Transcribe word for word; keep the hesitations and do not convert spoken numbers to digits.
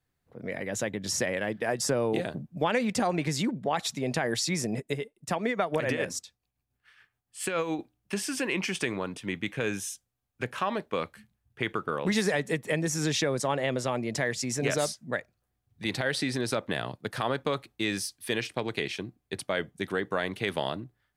I mean, I guess I could just say it. I, I so yeah. why don't you tell me, because you watched the entire season. Tell me about what I, I missed. So this is an interesting one to me because the comic book Paper Girls, which is, it, and this is a show. It's on Amazon. The entire season yes. is up, right? The entire season is up now. The comic book is finished publication. It's by the great Brian K. Vaughan.